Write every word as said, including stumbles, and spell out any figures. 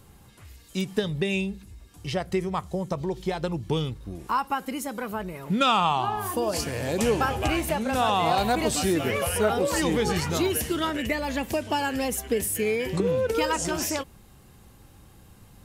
e também já teve uma conta bloqueada no banco. A Patrícia Bravanel. Não! Foi. Sério? Patrícia Bravanel. Não, não é possível. Não é possível. Mil vezes não. Diz que o nome dela já foi parar no S P C, hum. que ela cancelou.